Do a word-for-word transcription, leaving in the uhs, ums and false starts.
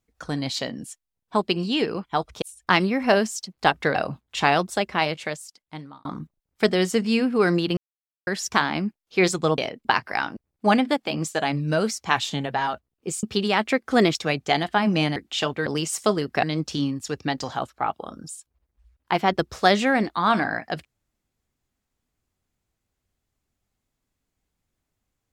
clinicians, helping you help kids. I'm your host, Doctor O, child psychiatrist and mom. For those of you who are meeting for the first time, here's a little bit of background. One of the things that I'm most passionate about is pediatric clinicians to identify and manage children, release Felucca, and teens with mental health problems. I've had the pleasure and honor of